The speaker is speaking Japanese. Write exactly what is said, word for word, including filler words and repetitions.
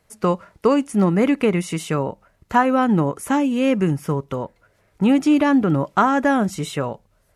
とドイツのメルケル首相、台湾の蔡英文総統、ニュージーランドのアーダーン首相、